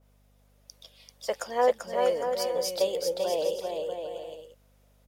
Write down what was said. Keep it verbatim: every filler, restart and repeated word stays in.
The cloud moves in a stately way.